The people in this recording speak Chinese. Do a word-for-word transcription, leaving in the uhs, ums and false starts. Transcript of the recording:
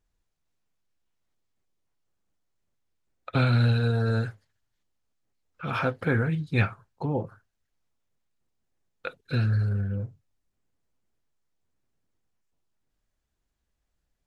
呃，它还被人养过。嗯、